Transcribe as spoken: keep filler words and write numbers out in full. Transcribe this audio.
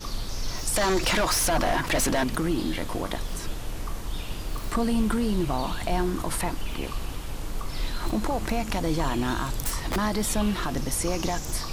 Sen krossade president Green rekordet. Pauline Green var en komma femtio. Hon påpekade gärna att Madison hade besegrat